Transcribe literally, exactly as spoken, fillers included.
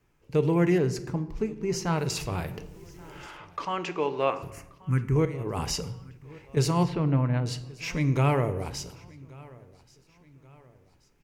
The Lord is completely satisfied. Conjugal love, Madhurya Rasa, is also known as Sringara Rasa.